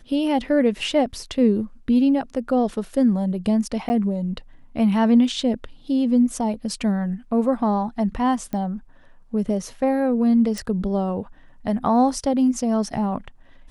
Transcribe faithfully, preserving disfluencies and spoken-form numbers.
He had heard of ships, too, beating up the Gulf of Finland against a headwind, and having a ship heave in sight astern, overhaul, and pass them, with as fair a wind as could blow, and all studding sails out,